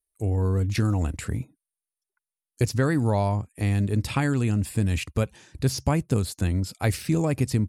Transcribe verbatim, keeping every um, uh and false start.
or a journal entry. It's very raw and entirely unfinished, but despite those things, I feel like it's